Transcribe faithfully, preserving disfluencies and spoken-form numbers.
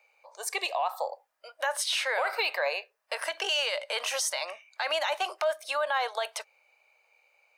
This could be awful. That's true. Or it could be great. It could be interesting. I mean, I think both you and I like to